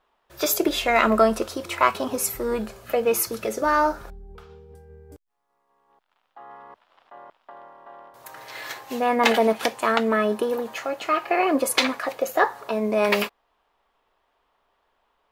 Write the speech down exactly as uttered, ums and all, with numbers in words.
Just to be sure, I'm going to keep tracking his food for this week as well. And then I'm gonna put down my daily chore tracker. I'm just gonna cut this up and then